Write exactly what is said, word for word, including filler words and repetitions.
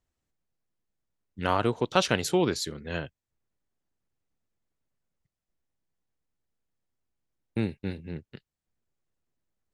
なるほど。確かにそうですよね。うん、うん、うん。